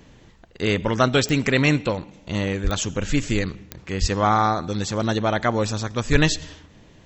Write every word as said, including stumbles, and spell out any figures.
Eh, por lo tanto, este incremento eh, de la superficie que se va, donde se van a llevar a cabo esas actuaciones